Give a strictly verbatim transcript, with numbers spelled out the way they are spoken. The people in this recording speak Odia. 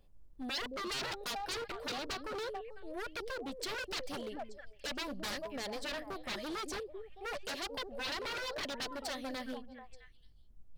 ମୋ ପିଲାର ଆକାଉଣ୍ଟ ଖୋଲିବାକୁ ନେଇ ମୁଁ ଟିକେ ବିଚଳିତ ଥିଲି ଏବଂ ବ୍ୟାଙ୍କ ମ୍ୟାନେଜରଙ୍କୁ କହିଲି ଯେ ମୁଁ ଏହାକୁ ଗୋଳମାଳିଆ କରିବାକୁ ଚାହେଁ ନାହିଁ।